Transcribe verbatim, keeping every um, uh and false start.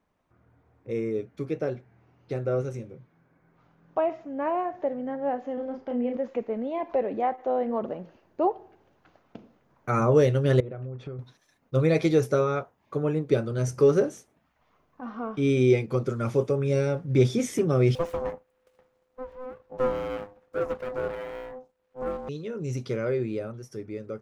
Eh, ¿tú qué tal? ¿Qué andabas haciendo? Pues nada, terminando de hacer unos pendientes que tenía, pero ya todo en orden. ¿Tú? Ah, bueno, me alegra mucho. No, mira que yo estaba como limpiando unas cosas Ajá. y encontré una foto mía viejísima, viejísima. Niño, ni siquiera vivía donde estoy viviendo